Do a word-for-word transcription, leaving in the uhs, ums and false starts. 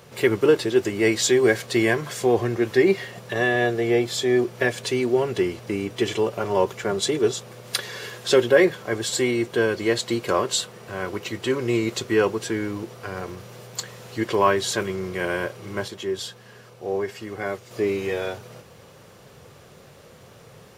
capabilities of the Yaesu F T M four hundred D and the Yaesu F T one D, the digital analog transceivers. So today I received uh, the S D cards, uh, which you do need to be able to um, utilize sending uh, messages, or if you have the uh,